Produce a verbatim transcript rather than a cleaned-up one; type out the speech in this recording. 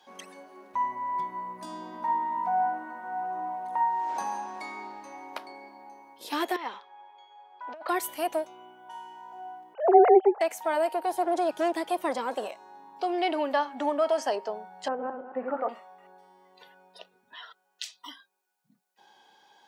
याद आया, दो कार्ड्स थे तो टेक्स्ट पढ़ा था क्योंकि उस वक्त मुझे यकीन था कि फरजाद ही है। तुमने ढूंढा, ढूंढो तो सही तुम। चलो देखो तुम।